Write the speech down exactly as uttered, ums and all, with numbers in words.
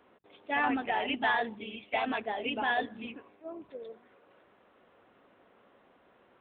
Siamo Garibaldi, siamo Garibaldi.